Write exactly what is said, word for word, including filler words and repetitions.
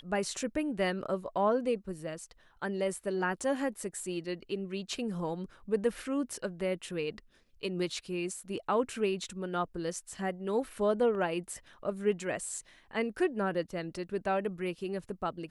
by stripping them of all they possessed, unless the latter had succeeded in reaching home with the fruits of their trade, in which case the outraged monopolists had no further rights of redress and could not attempt it without a breaking of the public